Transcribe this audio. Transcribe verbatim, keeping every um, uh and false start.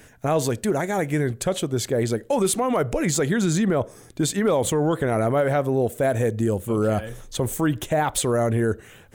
And I was like, dude, I got to get in touch with this guy. He's like, oh, this is one of my buddies. He's like, here's his email. This email, so we're working on it. I might have a little fathead deal for okay. uh, some free caps around here.